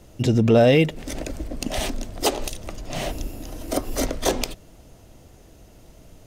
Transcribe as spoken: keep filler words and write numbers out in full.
into the blade.